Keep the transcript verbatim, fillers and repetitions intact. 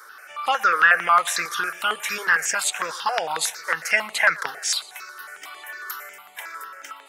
Other landmarks include thirteen ancestral halls and ten temples.